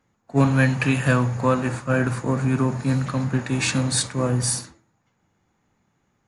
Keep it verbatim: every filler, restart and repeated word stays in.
Coventry have qualified for European competitions twice.